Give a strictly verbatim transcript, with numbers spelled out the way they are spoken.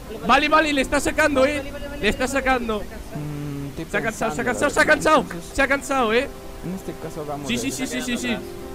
Vale, vale, le está sacando, eh. Le está sacando. Se ha cansado, se ha cansado, se ha cansado. Se ha cansado, eh. En este caso hagamos. Sí, sí, sí, sí, sí, sí.